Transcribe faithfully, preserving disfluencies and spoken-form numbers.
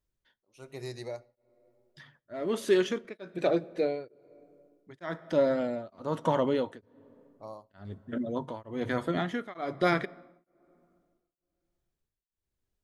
شركة ايه دي بقى؟ آه، بص هي شركة كانت بتاعت بتاعت آه، أدوات كهربية وكده. اه. يعني بتعمل أدوات كهربية كده، فاهم؟ يعني شركة على قدها كده.